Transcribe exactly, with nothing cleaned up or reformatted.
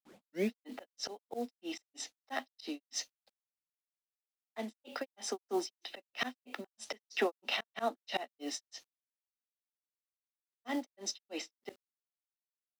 movement that saw altarpieces, statues, and sacred vessels used for Catholic mass destroying Catholic churches. Mandel's choice to